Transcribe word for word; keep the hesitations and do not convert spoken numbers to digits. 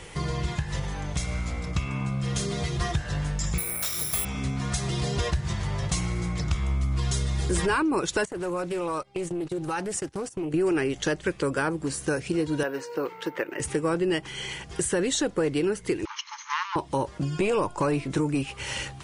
Znamo šta se dogodilo između dvadeset osmog juna i četvrtog avgusta hiljadu devetsto četrnaeste. godine sa više pojedinosti nego što znamo o bilo kojih drugih